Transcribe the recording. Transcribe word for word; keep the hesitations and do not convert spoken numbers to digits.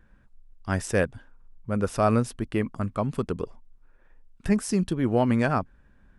I said, when the silence became uncomfortable. "Things seem to be warming up."